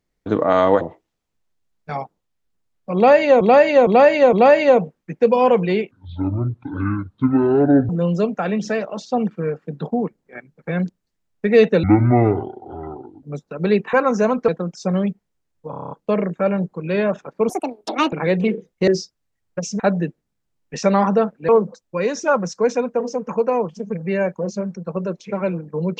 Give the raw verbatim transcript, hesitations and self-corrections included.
بتبقى وحشه. اه والله والله والله والله بتبقى اقرب لايه؟ زمان هي بتبقى أقرب لنظام تعليم سيء اصلا في في الدخول، يعني انت فاهم فكره لما المستقبلي فعلا زي ما انت ثالثه ثانوي واختار فعلا كليه، ففرصه في الحاجات دي هي بس بس بتحدد بسنه واحده اللي هو كويسه، بس كويسه ان انت مثلا تاخدها وتسافر بيها، كويسه ان انت تاخدها تشتغل ريموت